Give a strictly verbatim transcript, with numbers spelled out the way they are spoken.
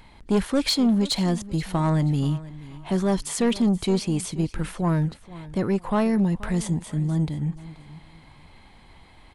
The affliction which has befallen me has left certain duties to be performed that require my presence in London.